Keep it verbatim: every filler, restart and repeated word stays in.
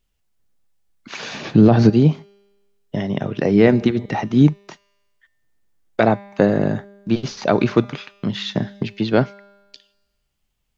في اللحظة دي يعني أو الأيام دي بالتحديد بلعب آه، بيس أو إي فوتبول، مش مش بيس بقى.